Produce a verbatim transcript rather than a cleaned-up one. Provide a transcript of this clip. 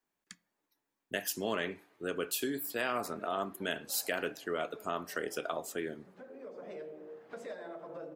Next morning, there were two thousand armed men scattered throughout the palm trees at Al-Fayoum.